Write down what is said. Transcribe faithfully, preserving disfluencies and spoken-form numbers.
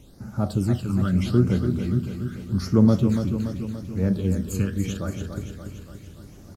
hatte sich an meine Schulter gelegt und schlummerte, während er sie zärtlich streichelte.